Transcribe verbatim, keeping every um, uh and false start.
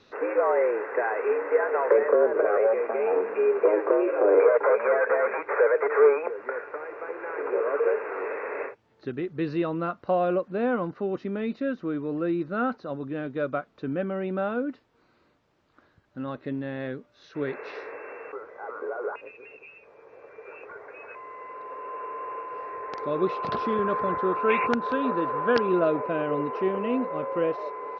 India, November, India, seventy-three. It's a bit busy on that pile up there on forty metres. We will leave that. I will now go back to memory mode, and I can now switch if I wish to tune up onto a frequency. There's very low power on the tuning. I press